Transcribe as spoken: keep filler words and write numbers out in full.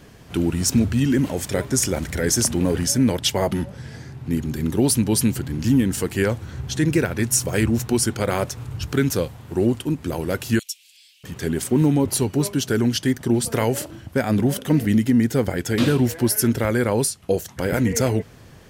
Doris Mobil im Auftrag des Landkreises Donau-Ries in Nordschwaben. Neben den großen Bussen für den Linienverkehr stehen gerade zwei Rufbusse parat, Sprinter, rot und blau lackiert. Die Telefonnummer zur Busbestellung steht groß drauf. Wer anruft, kommt wenige Meter weiter in der Rufbuszentrale raus, oft bei Anita Huck.